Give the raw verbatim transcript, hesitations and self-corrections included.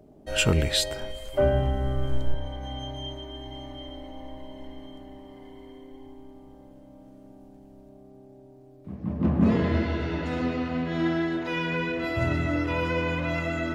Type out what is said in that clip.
Solista.